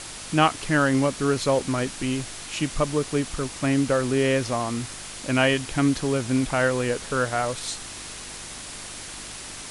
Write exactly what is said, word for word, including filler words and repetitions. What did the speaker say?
Not caring what the result might be, she publicly proclaimed our liaison, and I had come to live entirely at her house.